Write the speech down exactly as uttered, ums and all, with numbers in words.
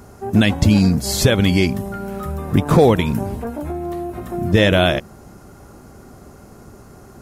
nineteen seventy-eight recording that I